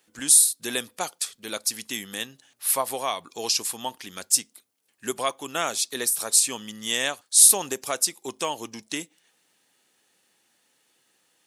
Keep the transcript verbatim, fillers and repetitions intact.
plus de l'impact de l'activité humaine favorable au réchauffement climatique. Le braconnage et l'extraction minière sont des pratiques autant redoutées